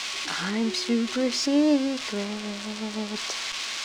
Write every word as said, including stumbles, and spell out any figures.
I'm super secret.